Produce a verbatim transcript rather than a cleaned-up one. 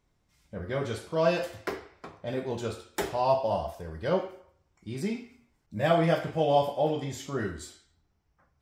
There we go, just pry it and it will just pop off. There we go, easy. Now we have to pull off all of these screws.